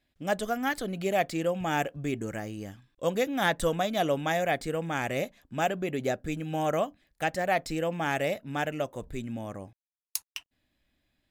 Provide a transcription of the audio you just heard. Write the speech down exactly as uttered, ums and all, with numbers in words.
Ng'ato ka ng'ato nigi ratiro mar bedo raia. Onge ng'ato ma inyalo mayo ratiro mare mar bedo japiny moro kata ratiro mare mar loko piny moro.